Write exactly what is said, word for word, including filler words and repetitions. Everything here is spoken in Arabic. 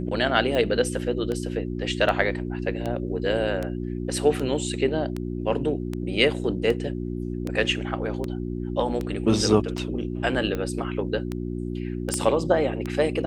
بناء عليها يبقى ده استفاد وده استفاد، ده اشترى حاجه كان محتاجها وده، بس هو في النص كده برضو بياخد داتا ما كانش من حقه ياخدها. اه ممكن يكون زي ما انت بالظبط. بتقول انا اللي بسمح له بده، بس خلاص بقى يعني كفايه كده